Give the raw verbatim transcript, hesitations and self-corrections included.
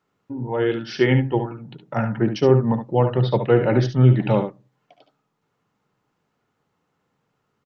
while Shane told and Richard McWalter supplied additional guitar.